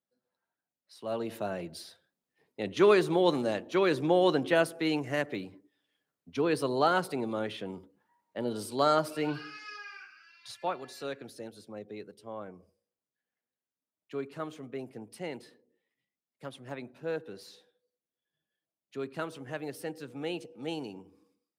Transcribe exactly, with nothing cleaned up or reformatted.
slowly fades. Now, joy is more than that. Joy is more than just being happy. Joy is a lasting emotion, and it is lasting despite what circumstances may be at the time. Joy comes from being content. It comes from having purpose. Joy comes from having a sense of meaning.